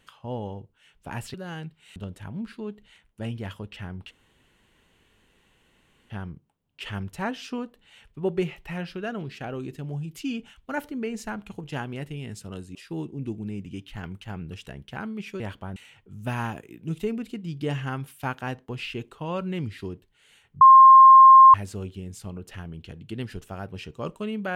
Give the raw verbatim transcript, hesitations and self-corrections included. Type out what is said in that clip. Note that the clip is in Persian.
خب و اصلا دان تموم شد و این یخها کم کم کمتر شد و با بهتر شدن اون شرایط محیطی ما رفتیم به این سمت که خب جمعیت این انسان‌ها زیاد شد، اون دو گونه دیگه کم کم داشتن کم میشد یخبند. و نکته این بود که دیگه هم فقط با شکار نمیشد غذای انسان رو تامین کرد، دیگه نمیشد فقط با شکار کنیم.